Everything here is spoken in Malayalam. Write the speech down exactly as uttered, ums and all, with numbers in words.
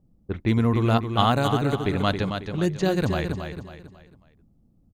ടീമിനോടുള്ള ആരാധകരുടെ പെരുമാറ്റം ലജ്ജാകരമായിരുന്നു.